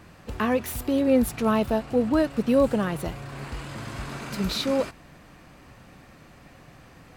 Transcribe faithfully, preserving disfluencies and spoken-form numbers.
Our experienced driver will work with the organiser to ensure